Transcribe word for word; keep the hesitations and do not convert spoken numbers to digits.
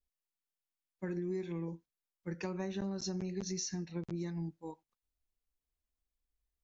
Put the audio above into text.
Per lluir-lo, perquè el vegen les amigues i s'enrabien un poc.